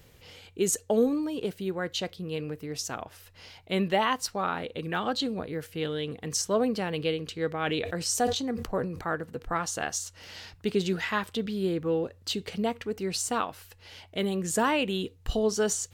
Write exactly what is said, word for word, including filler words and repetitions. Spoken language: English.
is only if you are checking in with yourself. And that's why acknowledging what you're feeling and slowing down and getting to your body are such an important part of the process, because you have to be able to connect with yourself. And anxiety pulls us